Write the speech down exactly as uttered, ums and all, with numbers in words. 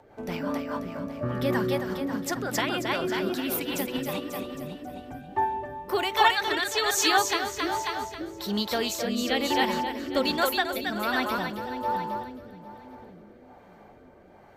だよだよだよけどけどけどちょっとダイエットを振り切りすぎちゃってんじゃないこれからの話をしようか。君と一緒にいられるから鳥のスタって構わないけど